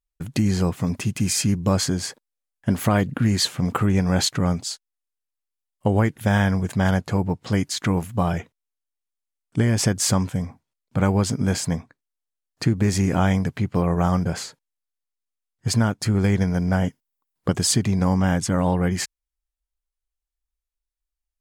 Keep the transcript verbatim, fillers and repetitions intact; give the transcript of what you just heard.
of diesel from T T C buses and fried grease from Korean restaurants. A white van with Manitoba plates drove by. Leah said something, but I wasn't listening, too busy eyeing the people around us. It's not too late in the night, but the city nomads are already